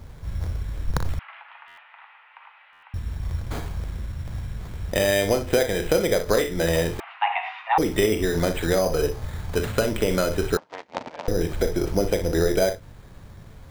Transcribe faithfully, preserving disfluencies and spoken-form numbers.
And one second, it suddenly got bright in my head. It's a snowy day here in Montreal, but the sun came out just right. I expected this. One second, I'll be right back.